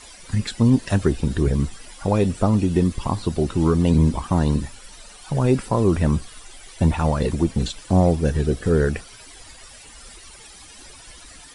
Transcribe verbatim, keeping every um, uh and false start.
I explained everything to him, how I had found it impossible to remain behind, how I had followed him, and how I had witnessed all that had occurred.